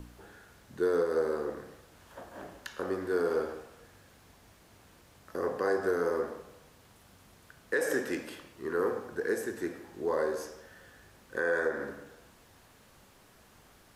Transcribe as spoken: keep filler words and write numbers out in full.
the, I mean the, uh, by the aesthetic, you know, the aesthetic wise, and